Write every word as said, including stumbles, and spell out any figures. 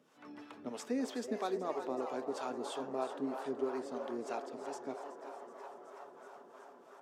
नमस्ते, एसबीएस नेपालीमा अब पालो भएको छ आज सोमबार दुई फेब्रुअरी सन् दुई हजार छब्बिसका